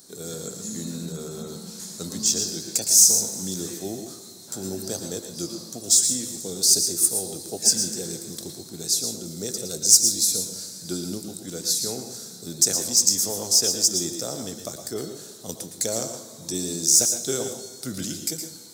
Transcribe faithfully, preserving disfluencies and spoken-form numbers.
euh, une, euh, un budget de quatre cent mille euros pour nous permettre de poursuivre cet effort de proximité avec notre population, de mettre à la disposition de nos populations services, différents services de l'État, mais pas que, en tout cas des acteurs publics